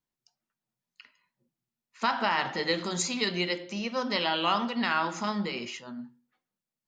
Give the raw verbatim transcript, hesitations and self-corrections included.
Fa parte del consiglio direttivo della Long Now Foundation.